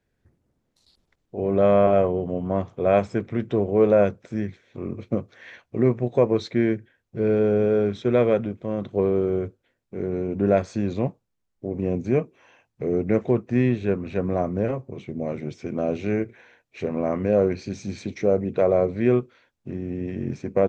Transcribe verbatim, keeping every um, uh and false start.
Oh là, au moment, là, c'est plutôt relatif. Le pourquoi? Parce que euh, cela va dépendre euh, euh, de la saison, pour bien dire. Euh, d'un côté, j'aime, j'aime la mer, parce que moi, je sais nager, j'aime la mer. Et si, si, si tu habites à la ville, et c'est pas